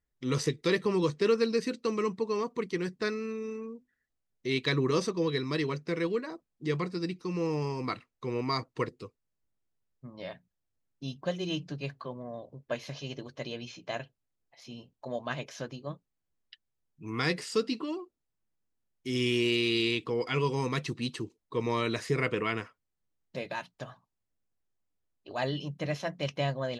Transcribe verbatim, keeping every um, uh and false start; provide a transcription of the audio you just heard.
Los sectores como costeros del desierto me un poco más porque no es tan eh, caluroso, como que el mar igual te regula, y aparte tenéis como mar, como más puerto. Ya. ¿Y cuál dirías tú que es como un paisaje que te gustaría visitar? Así como más exótico. Más exótico, y como, algo como Machu Picchu, como la sierra peruana. Te capto. Igual interesante el tema como de